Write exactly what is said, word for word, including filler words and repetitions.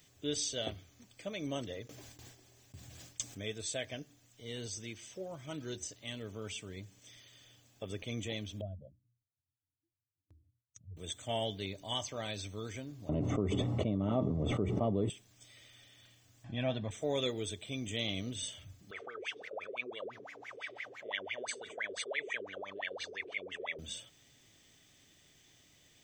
This uh, coming Monday, May the second, is the four hundredth anniversary of the King James Bible. It was called the Authorized Version when it first came out and was first published. You know that before there was a King James, the first of England, and hence the translation known as the King James.